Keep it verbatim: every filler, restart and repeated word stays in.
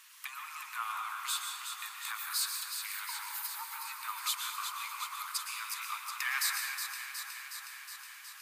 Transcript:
billion dollars in deficit. He has four billion dollars spent on legal immigrants. He has the audacity